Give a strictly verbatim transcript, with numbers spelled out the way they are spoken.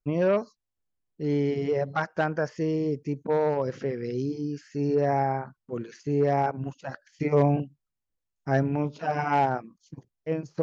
Unidos y es bastante así, tipo F B I, C I A, policía, mucha acción, hay mucha suspenso,